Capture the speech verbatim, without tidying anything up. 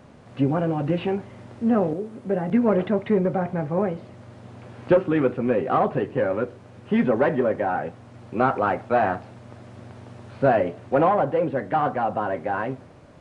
Do you want an audition? No, but I do want to talk to him about my voice. Just leave it to me. I'll take care of it. He's a regular guy. Not like that. Say, when all the dames are gaga about a guy,